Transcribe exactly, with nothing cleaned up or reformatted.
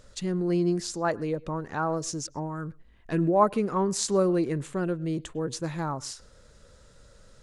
Tim leaning slightly upon Alice's arm and walking on slowly in front of me towards the house.